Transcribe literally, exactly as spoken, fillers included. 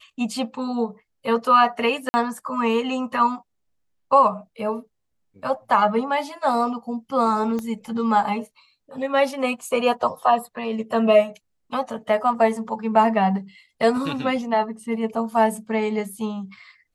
E, tipo, eu tô há três anos com ele, então, pô, eu, eu tava imaginando com planos e tudo mais. Eu não imaginei que seria tão fácil pra ele também. Eu tô até com a voz um pouco embargada. Eu não imaginava que seria tão fácil pra ele assim